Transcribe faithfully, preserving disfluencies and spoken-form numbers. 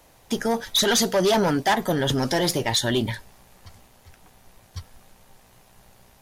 solo se podía montar con los motores de gasolina.